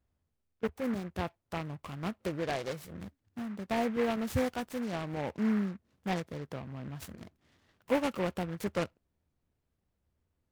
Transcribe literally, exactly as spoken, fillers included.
ろくねん経ったのかなってぐらいですね。なんでだいぶあの生活にはもう、うん、慣れてるとは思いますね。語学は多分ちょっと